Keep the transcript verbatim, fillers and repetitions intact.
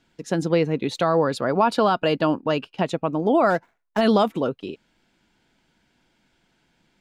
extensively as I do Star Wars, where I watch a lot, but I don't like catch up on the lore. And I loved Loki.